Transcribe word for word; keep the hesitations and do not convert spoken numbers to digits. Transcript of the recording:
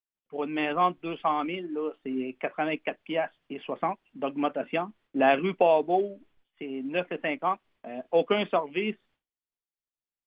Pour une maison de deux cent mille, là, c'est quatre-vingt-quatre piastres et soixante d'augmentation. La rue Pabot, c'est neuf et cinquante. Euh, aucun service.